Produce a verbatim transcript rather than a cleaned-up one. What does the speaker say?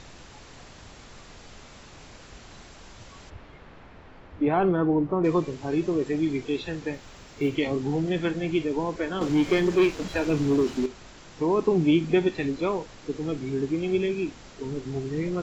यार मैं बोलता हूँ देखो तुम्हारी तो वैसे भी वेकेशन पे ठीक है, और घूमने फिरने की जगहों पे ना वीकेंड पे ही सबसे ज्यादा भीड़ होती है। तो तुम वीकडे पे चली जाओ तो तुम्हें भीड़ भी नहीं मिलेगी, तुम्हें घूमने भी